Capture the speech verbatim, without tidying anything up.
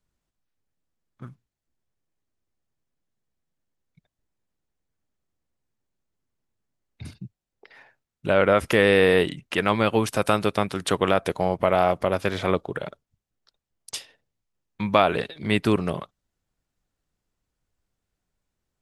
La verdad que, que no me gusta tanto tanto el chocolate como para, para hacer esa locura. Vale, mi turno.